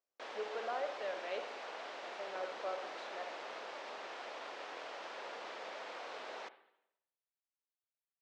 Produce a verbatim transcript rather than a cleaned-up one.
Look alive there, mate. Came out above the schlepp.